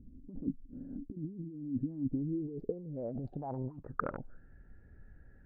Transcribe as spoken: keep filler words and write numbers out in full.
To give you an example, he was in here just about a week ago.